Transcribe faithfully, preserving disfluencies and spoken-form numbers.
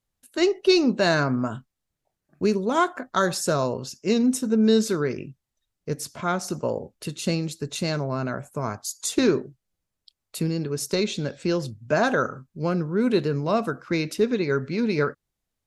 thinking them. We lock ourselves into the misery. It's possible to change the channel on our thoughts. Two, tune into a station that feels better, one rooted in love or creativity or beauty or